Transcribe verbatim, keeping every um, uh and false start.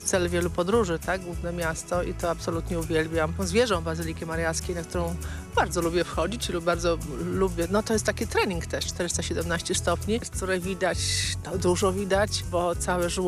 Cel wielu podróży, tak? Główne miasto i to absolutnie uwielbiam. Zwierzę Bazyliki Mariackiej, na którą bardzo lubię wchodzić lub bardzo lubię. No to jest taki trening też, czterysta siedemnaście stopni, z której widać, no dużo widać, bo całe żółwie